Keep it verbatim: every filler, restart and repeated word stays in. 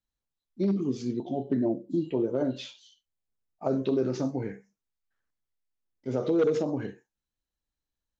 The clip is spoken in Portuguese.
inclusive com opinião intolerante, a intolerância vai morrer. Quer dizer, a tolerância vai morrer.